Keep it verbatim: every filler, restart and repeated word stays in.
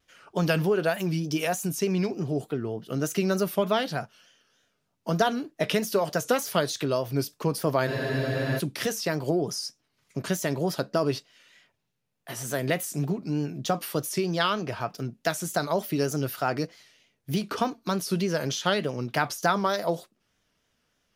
Und dann wurde da irgendwie die ersten zehn Minuten hochgelobt. Und das ging dann sofort weiter. Und dann erkennst du auch, dass das falsch gelaufen ist, kurz vor Weihnachten, zu Christian Groß. Und Christian Groß hat, glaube ich, also seinen letzten guten Job vor zehn Jahren gehabt. Und das ist dann auch wieder so eine Frage, wie kommt man zu dieser Entscheidung? Und gab es da mal auch